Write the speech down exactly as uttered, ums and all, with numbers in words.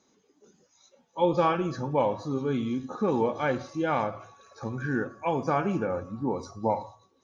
奥扎利城堡是位于克罗埃西亚城市奥扎利的一座城堡。